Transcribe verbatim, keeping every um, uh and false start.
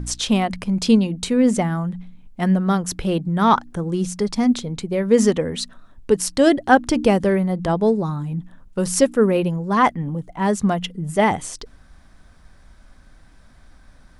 His chant continued to resound, and the monks paid not the least attention to their visitors, but stood up together in a double line, vociferating Latin with as much zest